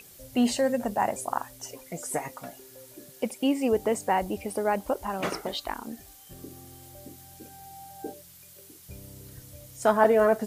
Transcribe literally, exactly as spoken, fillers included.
Be sure that the bed is locked. Exactly. It's easy with this bed because the red foot pedal is pushed down. So how do you want to